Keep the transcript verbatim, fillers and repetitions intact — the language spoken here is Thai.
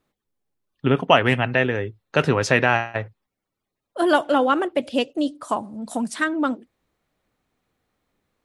หรือไม่ก็ปล่อยไว้อย่างนั้นได้เลยก็ถือว่าใช้ได้เออเราเราว่ามันเป็นเทคนิคของของช่างบาง